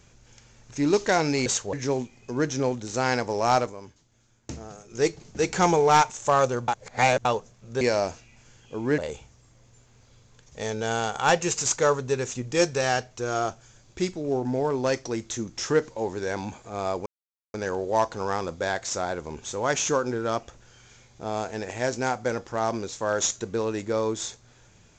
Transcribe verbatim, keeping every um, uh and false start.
If you look on the original, original design of a lot of them, uh, they they come a lot farther back out the uh, original. And uh, I just discovered that if you did that, uh, people were more likely to trip over them uh, when they were walking around the back side of them. So I shortened it up, uh, and it has not been a problem as far as stability goes.